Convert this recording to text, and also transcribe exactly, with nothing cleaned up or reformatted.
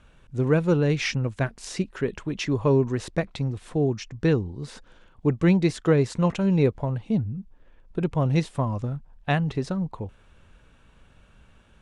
The revelation of that secret which you hold respecting the forged bills would bring disgrace not only upon him, but upon his father and his uncle."